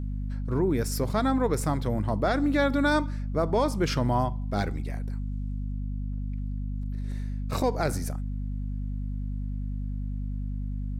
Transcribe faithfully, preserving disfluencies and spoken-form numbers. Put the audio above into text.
روی سخنم رو به سمت اونها برمیگردونم و باز به شما برمیگردم. خب عزیزان،